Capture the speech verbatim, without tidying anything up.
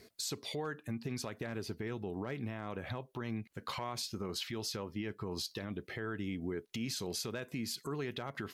support and things like that is available right now to help bring the cost of those fuel cell vehicles down to parity with diesel so that these early adopter